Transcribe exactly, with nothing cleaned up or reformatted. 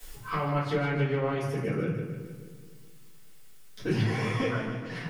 how much you angle your eyes together.